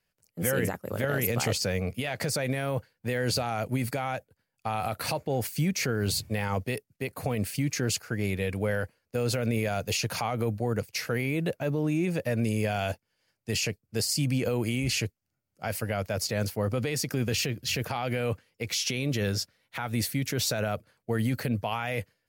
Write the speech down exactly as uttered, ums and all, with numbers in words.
and very, see exactly what very it is. Very interesting. But, yeah, because I know there's uh, we've got uh, a couple futures now, Bit, Bitcoin futures created where those are on the uh, the Chicago Board of Trade, I believe, and the uh, the the C B O E. I forgot what that stands for, but basically the Sh- Chicago exchanges have these futures set up where you can buy